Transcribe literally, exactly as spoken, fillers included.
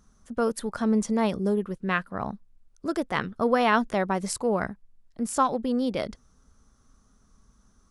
The boats will come in tonight loaded with mackerel. Look at them, away out there by the score, and salt will be needed.